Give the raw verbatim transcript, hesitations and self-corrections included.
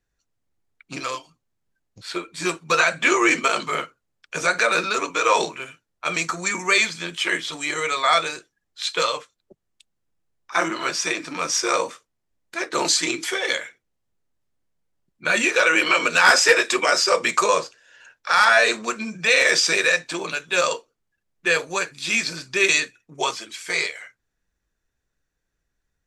you know. So, so, but I do remember as I got a little bit older, I mean, cause we were raised in the church, so we heard a lot of stuff. I remember saying to myself, that don't seem fair. Now you got to remember, now I said it to myself because I wouldn't dare say that to an adult, that what Jesus did wasn't fair.